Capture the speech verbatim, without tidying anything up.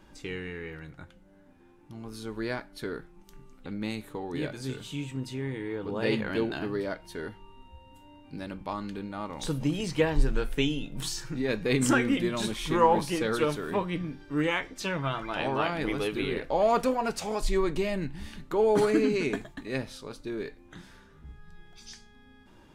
materia in there. Oh, there's a reactor. A Mako reactor. Yeah, there's a huge materia but layer they built in there. the reactor. And then abandoned that on. So these guys are the thieves. Yeah, they it's moved like in on the Shinra's territory. A fucking reactor, man. Like, All right, like let's do here. it. Oh, I don't want to talk to you again. Go away. Yes, let's do it.